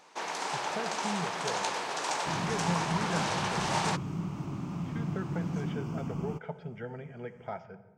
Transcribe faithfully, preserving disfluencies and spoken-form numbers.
Two third place finishes at the World Cups in Germany and Lake Placid.